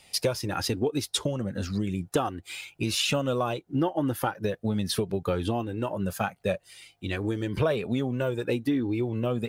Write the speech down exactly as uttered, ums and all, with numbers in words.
discussing it, I said what this tournament has really done is shone a light not on the fact that women's football goes on and not on the fact that, you know, women play it. We all know that they do. We all know the